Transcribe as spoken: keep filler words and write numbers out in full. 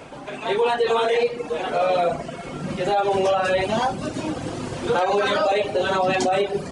Di bulan Januari uh, kita memulai tahun yang baik dengan awal yang baik.